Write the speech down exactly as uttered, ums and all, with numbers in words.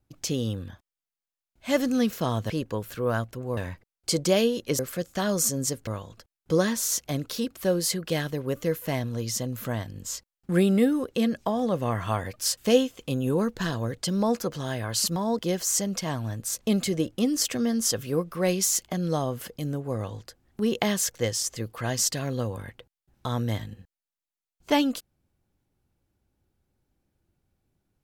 Team. Heavenly Father, people throughout the world, today is for thousands of the world. Bless and keep those who gather with their families and friends. Renew in all of our hearts faith in your power to multiply our small gifts and talents into the instruments of your grace and love in the world. We ask this through Christ our Lord. Amen. Thank you.